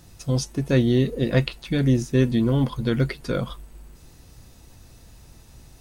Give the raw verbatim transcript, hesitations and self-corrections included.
Liste détaillée et actualisée du nombre de locuteurs.